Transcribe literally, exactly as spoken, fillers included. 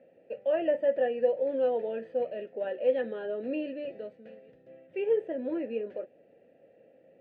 Hoy les he traído un nuevo bolso, el cual he llamado Milby dos mil. Fíjense muy bien porque